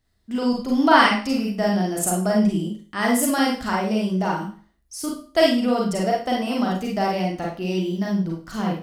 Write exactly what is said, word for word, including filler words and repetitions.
ಲು ತುಂಬಾ ಆಕ್ಟಿವ್ ಇದ್ದ ನನ್ನ ಸಂಬಂಧಿ ಅಲ್ಝೈಮರ್ ಕಾಯಿಲೆಯಿಂದ ಸುತ್ತ ಇರೋ ಜಗತ್ತನ್ನೇ ಮರ್ತಿದ್ದಾರೆ ಅಂತ ಕೇಳಿ ನಂಗ್ ದುಃಖ ಆಯ್ತು.